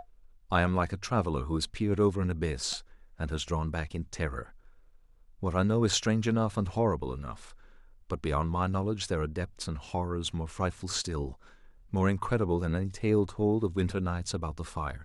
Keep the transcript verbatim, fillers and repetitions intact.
I am like a traveller who has peered over an abyss and has drawn back in terror. What I know is strange enough and horrible enough, but beyond my knowledge there are depths and horrors more frightful still, more incredible than any tale told of winter nights about the fire.